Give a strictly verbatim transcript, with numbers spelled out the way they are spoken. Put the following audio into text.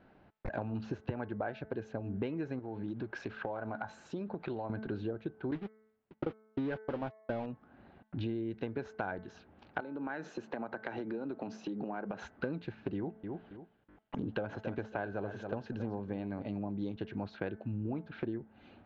É um sistema de baixa pressão bem desenvolvido que se forma a cinco quilômetros de altitude e propicia a formação de tempestades. Além do mais, o sistema está carregando consigo um ar bastante frio. Então essas tempestades elas estão se desenvolvendo em um ambiente atmosférico muito frio